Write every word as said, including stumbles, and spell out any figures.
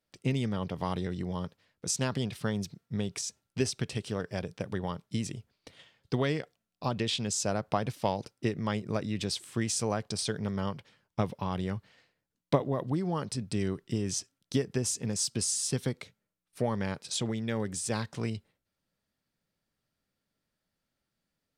any amount of audio you want, but snapping into frames makes this particular edit that we want easy. The way Audition is set up by default, it might let you just free select a certain amount of audio. But what we want to do is get this in a specific format so we know exactly